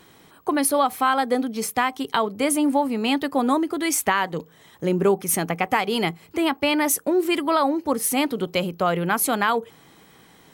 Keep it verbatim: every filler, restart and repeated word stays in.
Começou a fala dando destaque ao desenvolvimento econômico do estado. Lembrou que Santa Catarina tem apenas um vírgula um por cento do território nacional